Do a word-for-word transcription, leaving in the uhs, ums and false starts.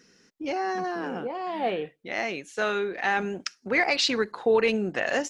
Yeah. Yay. Yay. So um, we're actually recording this